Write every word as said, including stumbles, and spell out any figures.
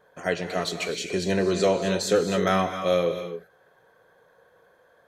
hydrogen concentration, because it's going to result in a certain amount of